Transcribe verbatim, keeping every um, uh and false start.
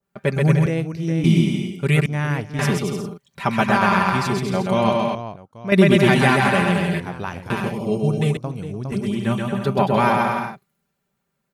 เป็นหุ้นเด้งที่เรียบง่ายที่สุดธรรมดาที่สุดแล้วก็ไม่ได้มีทายาทอะไรเลยนะครับหลายคนบอกโอ้หุ้นเด้งต้องอย่างงู้นอย่างนี้เนาะผมจะบอกว่า